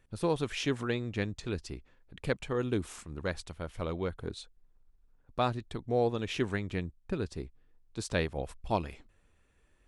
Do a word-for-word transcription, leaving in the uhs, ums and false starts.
A sort of shivering gentility had kept her aloof from the rest of her fellow workers. But it took more than a shivering gentility to stave off Polly.